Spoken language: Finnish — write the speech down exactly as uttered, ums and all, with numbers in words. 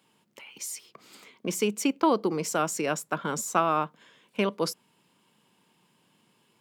Niin siitä sitoutumisasiastahan saa helposti